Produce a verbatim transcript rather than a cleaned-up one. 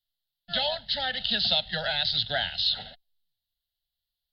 Don't try to kiss up your ass's grass.